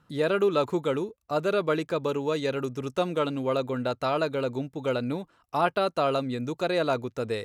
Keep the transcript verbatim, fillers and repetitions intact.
ಎರಡು ಲಘುಗಳು, ಅದರ ಬಳಿಕ ಬರುವ ಎರಡು ದ್ರುತಂಗಳನ್ನು ಒಳಗೊಂಡ ತಾಳಗಳ ಗುಂಪುಗಳನ್ನು ಆಟಾ ತಾಳಂ ಎಂದು ಕರೆಯಲಾಗುತ್ತದೆ.